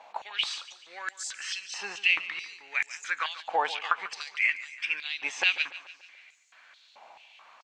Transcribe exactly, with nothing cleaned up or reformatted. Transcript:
Course awards since his debut as a golf course architect in nineteen ninety-seven.